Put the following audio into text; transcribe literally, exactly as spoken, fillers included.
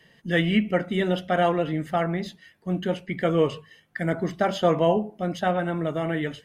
D'allí partien les paraules infames contra els picadors, que en acostar-se al bou pensaven en la dona i els fills.